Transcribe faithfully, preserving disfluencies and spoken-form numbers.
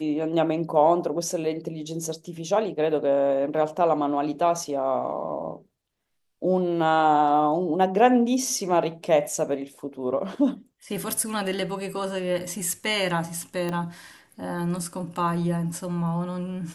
andiamo incontro, queste le intelligenze artificiali, credo che in realtà la manualità sia una, una grandissima ricchezza per il futuro. Sì, forse una delle poche cose che si spera, si spera, eh, non scompaia, insomma, o non,